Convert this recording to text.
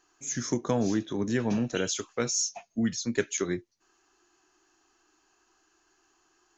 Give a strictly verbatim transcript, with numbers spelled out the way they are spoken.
suffocants ou étourdis remontent à la surface où ils sont capturés.